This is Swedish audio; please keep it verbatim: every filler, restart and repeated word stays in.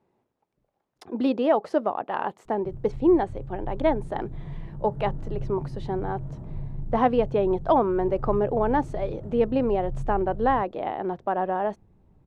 blir det också vardag att ständigt befinna sig på den där gränsen. Och att liksom också känna att det här vet jag inget om, men det kommer ordna sig. Det blir mer ett standardläge än att bara röra sig.